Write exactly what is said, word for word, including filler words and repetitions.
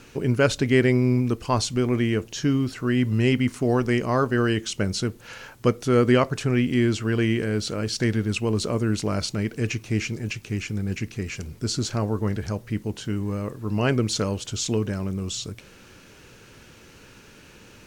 investigating the possibility of two, three, maybe four. They are very expensive, but uh, the opportunity is really, as I stated as well as others last night, education, education, and education. This is how we're going to help people to uh, remind themselves to slow down in those uh,